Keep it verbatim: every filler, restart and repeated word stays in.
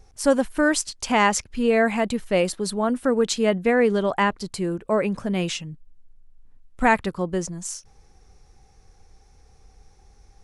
So the first task Pierre had to face was one for which he had very little aptitude or inclination: practical business.